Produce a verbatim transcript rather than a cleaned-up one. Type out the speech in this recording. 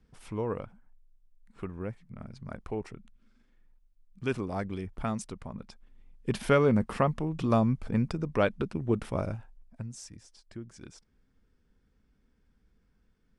Flora could recognize my portrait. Little Ugly pounced upon it. It fell in a crumpled lump into the bright little wood fire and ceased to exist.